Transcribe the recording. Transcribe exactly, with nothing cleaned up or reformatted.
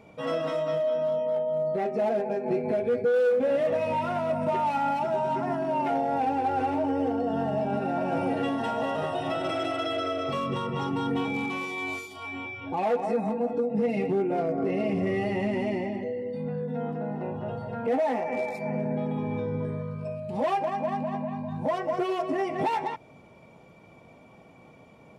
गजानंद कर दे मेरा आज हम तुम्हें बुलाते हैं। क्या है? One one two three four.